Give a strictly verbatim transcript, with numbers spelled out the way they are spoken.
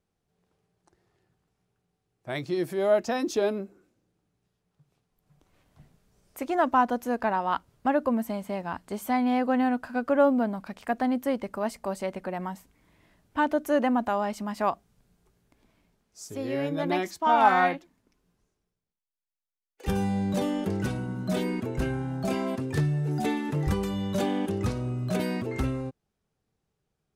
Thank you for your attention. 次のパートツーからは、マルコム先生が実際に英語による科学論文の書き方について詳しく教えてくれます。パートツーでまたお会いしましょう。See you in the next part!